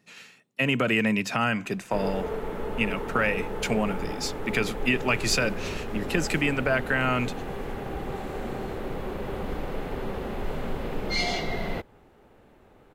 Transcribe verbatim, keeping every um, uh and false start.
anybody at any time could fall, you know, prey to one of these, because it, like you said, your kids could be in the background.